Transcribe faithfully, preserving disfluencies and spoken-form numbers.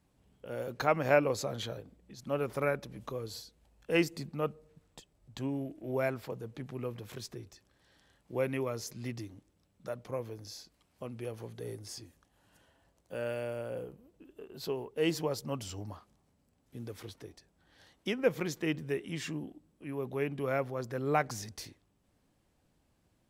uh, come hell or sunshine. It's not a threat because Ace did not do well for the people of the Free State when he was leading that province on behalf of the A N C. Uh, so Ace was not Zuma in the Free State. In the Free State, the issue you were going to have was the laxity